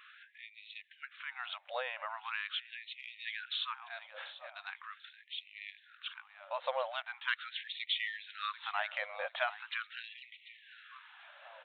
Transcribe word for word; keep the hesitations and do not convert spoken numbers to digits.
You point fingers of blame. Everybody actually thinks you, you got sucked in, into that group of things. Well, someone lived in Texas for six years, and I can attest that just